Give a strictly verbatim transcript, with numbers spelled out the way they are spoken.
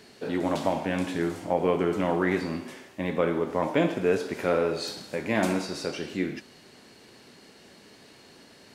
that you want to bump into, although there's no reason anybody would bump into this because, again, this is such a huge